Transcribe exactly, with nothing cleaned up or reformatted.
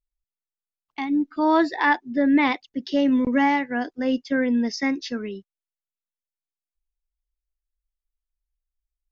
Encores at the Met became rarer later in the century.